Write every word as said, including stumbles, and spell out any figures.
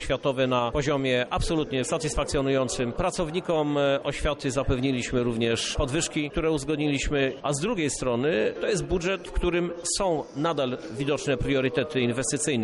Oświatowe na poziomie absolutnie satysfakcjonującym. Pracownikom oświaty zapewniliśmy również podwyżki, które uzgodniliśmy, a z drugiej strony to jest budżet, w którym są nadal widoczne priorytety inwestycyjne.